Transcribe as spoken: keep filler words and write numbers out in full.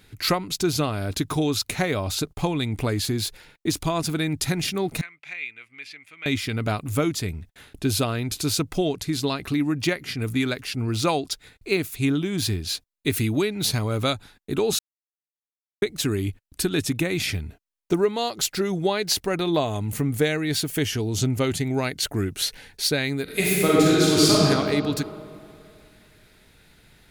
Trump's desire to cause chaos at polling places is part of an intentional campaign of misinformation about voting, designed to support his likely rejection of the election result if he loses. If he wins, however, it also victory to litigation. The remarks drew widespread alarm from various officials and voting rights groups, saying that if voters were somehow able to